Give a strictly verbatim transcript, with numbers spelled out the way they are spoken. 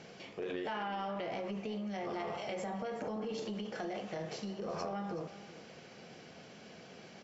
really? Down the everything like, uh-huh. like example go H D B collect the key also uh-huh. want to